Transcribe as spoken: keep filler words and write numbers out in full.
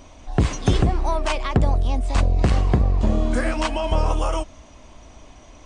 Leave him on red, I don't answer. Hey, little mama, I let him.